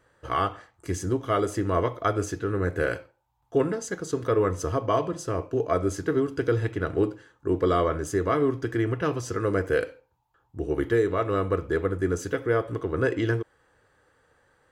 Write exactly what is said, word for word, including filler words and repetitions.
හා කිසිදු කාල සීමාවක් අද සිට නොමැත. කොණ්ඩා සැකසුම්කරුවන් සහ බාබර් සාප්පු අද සිට විවෘත කළ හැකි නමුත් රූපලාවන්‍ය සේවා විවෘත කිරීමට අවසර නොමැත. බොහෝ විට ඒවා නොවැම්බර් දෙවන දින සිට ක්‍රියාත්මක වන ඊළඟ